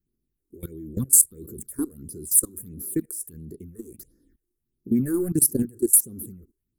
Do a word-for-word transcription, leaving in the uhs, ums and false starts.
Where we once spoke of talent as something fixed and innate, we now understand it as something